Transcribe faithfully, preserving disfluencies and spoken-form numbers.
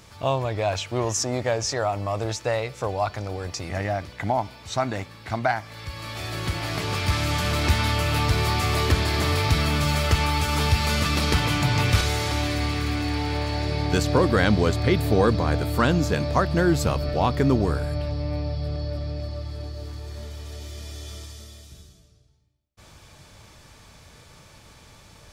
Oh my gosh, we will see you guys here on Mother's Day for Walking the Word T V. Yeah, yeah, come on, Sunday, come back. This program was paid for by the friends and partners of Walk in the Word.